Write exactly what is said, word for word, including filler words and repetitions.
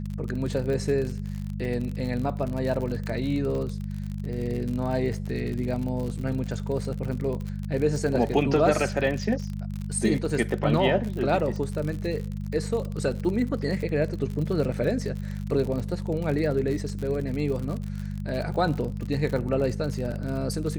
porque muchas veces en, en el mapa no hay árboles caídos, eh, no hay, este, digamos, no hay muchas cosas. Por ejemplo, hay veces en las que puntos tú vas... de referencias. Sí, de, entonces, que te no, claro, justamente eso, o sea, tú mismo tienes que crearte tus puntos de referencia, porque cuando estás con un aliado y le dices, veo enemigos, ¿no? Eh, ¿A cuánto? Tú tienes que calcular la distancia, a ciento